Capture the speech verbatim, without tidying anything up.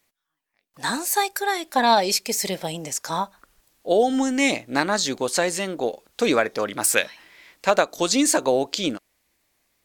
何歳くらいから意識すればいいんですか？おおむねななじゅうごさいぜん後と言われております。ただ個人差が大きいの